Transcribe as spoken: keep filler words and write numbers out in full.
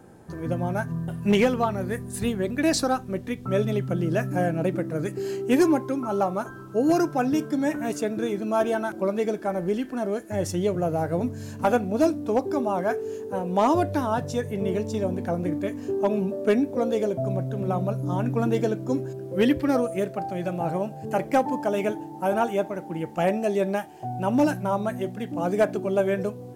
விதமான நிகழ்வானது ஸ்ரீ வெங்கடேஸ்வரா மெட்ரிக் மேல்நிலைப் பள்ளியில் நடைபெற்றது. இது மட்டும் அல்லாமல் ஒவ்வொரு பள்ளிக்குமே சென்று இது மாதிரியான குழந்தைகளுக்கான விழிப்புணர்வு செய்ய உள்ளதாகவும் அதன் முதல் துவக்கமாக மாவட்ட ஆட்சியர் இந்நிகழ்ச்சியில் வந்து கலந்துக்கிட்டு அவங்க பெண் குழந்தைகளுக்கு மட்டும் இல்லாமல் ஆண் குழந்தைகளுக்கும் விழிப்புணர்வு ஏற்படுத்தும் விதமாகவும் தற்காப்பு கலைகள் அதனால் ஏற்படக்கூடிய பயன்கள் என்ன, நம்மளை நாம் எப்படி பாதுகாத்து கொள்ள வேண்டும்